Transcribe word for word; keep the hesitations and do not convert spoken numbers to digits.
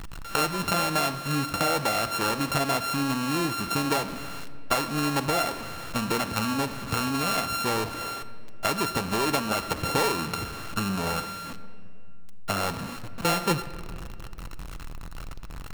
Every time I've used callbacks, or every time I've seen them used, it's ended up biting me in the butt and been a pain in, pain in the ass. So I just avoid them like the plague anymore. Um, that's a,